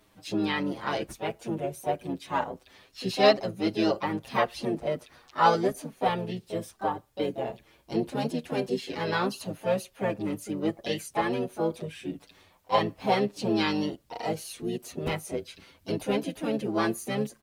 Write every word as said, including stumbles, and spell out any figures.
Chinyani are expecting their second child. She shared a video and captioned it, "Our little family just got bigger." In twenty twenty, she announced her first pregnancy with a stunning photo shoot and penned Chinyani a sweet message. In twenty twenty-one, Sims